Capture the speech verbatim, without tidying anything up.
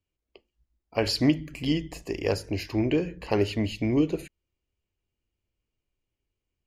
Als Mitglied der ersten Stunde kann ich mich nur dafür